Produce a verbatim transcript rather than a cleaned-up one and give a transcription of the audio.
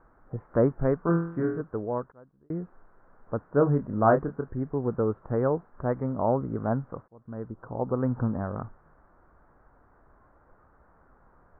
His state papers disputed the war tragedies, but still he delighted the people with those tales, tagging all the events of what may be called the Lincoln era.